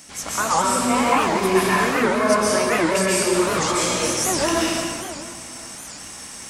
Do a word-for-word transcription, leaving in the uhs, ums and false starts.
So I'll